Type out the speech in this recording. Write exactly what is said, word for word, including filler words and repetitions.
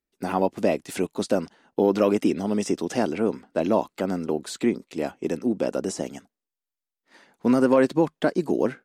när han var på väg till frukosten och dragit in honom i sitt hotellrum där lakanen låg skrynkliga i den obäddade sängen. Hon hade varit borta igår